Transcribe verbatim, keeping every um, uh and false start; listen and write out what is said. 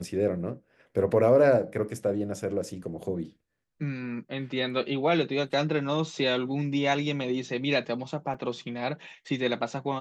considero, ¿no? Pero por ahora creo que está bien hacerlo así como hobby. Mm, entiendo. Igual, le digo acá entre nos, si algún día alguien me dice, mira, te vamos a patrocinar si te la pasas jugando